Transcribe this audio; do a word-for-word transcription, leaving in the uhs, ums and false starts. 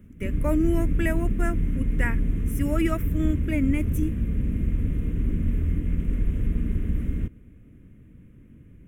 dekɔnuwo kple woƒe ƒuta si woyɔ fũu kple neti.